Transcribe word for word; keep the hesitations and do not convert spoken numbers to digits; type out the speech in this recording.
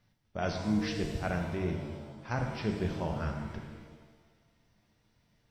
و از گوشت پرنده هر چه بخواهند